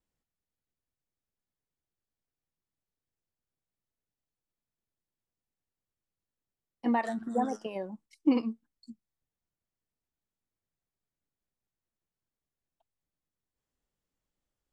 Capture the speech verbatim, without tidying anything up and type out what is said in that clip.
En Barranquilla me quedo.